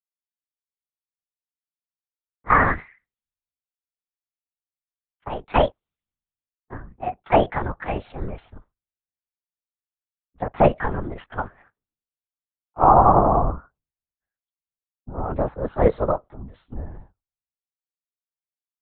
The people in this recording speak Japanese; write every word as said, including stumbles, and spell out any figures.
はいはい。え、対価の回収です。じゃあ対価なんですか？ああ。ああ、じゃあそれ最初だったんですね。